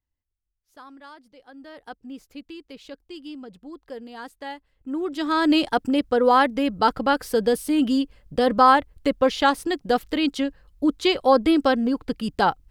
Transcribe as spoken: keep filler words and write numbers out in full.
सामराज दे अंदर अपनी स्थिति ते शक्ति गी मजबूत करने आस्तै नूरजहां ने अपने परोआर दे बक्ख बक्ख सदस्यें गी दरबार ते प्रशासनिक दफ्तरें च उच्चे औह्‌दें पर नयुक्त कीता।